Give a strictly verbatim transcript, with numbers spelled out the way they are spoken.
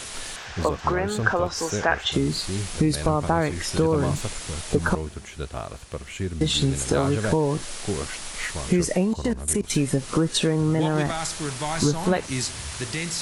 of grim, colossal statues whose barbaric stories the traditions still record, whose ancient cities of glittering minarets reflect